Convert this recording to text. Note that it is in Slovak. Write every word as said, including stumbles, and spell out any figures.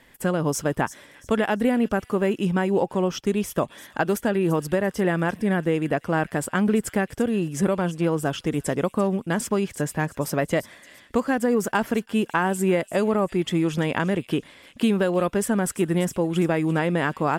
celého sveta. Podľa Adriany Patkovej ich majú okolo štyristo a dostali ich od zberateľa Martina Davida Clarka z Anglicka, ktorý ich zhromaždil za štyridsať rokov na svojich cestách po svete. Pochádzajú z Afriky, Ázie, Európy či Južnej Ameriky. Kým v Európe sa masky dnes používajú najmä ako